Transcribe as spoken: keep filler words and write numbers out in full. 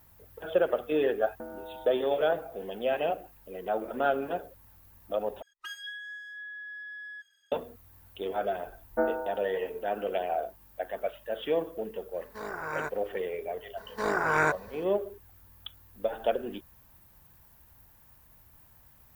Va a ser a partir de las dieciséis horas de mañana en el aula magna. Vamos a que van a estar eh, dando la, la capacitación junto con el profe Gabriel Antonio conmigo. Va a estar dirigido